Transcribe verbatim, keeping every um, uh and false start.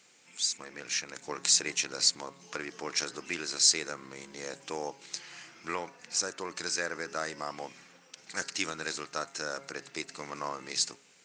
smo imeli še nekoliko sreče, da smo prvi polčas dobili za sedem in je to bilo zdaj toliko rezerve, da imamo aktiven rezultat pred petkom v Novem mestu.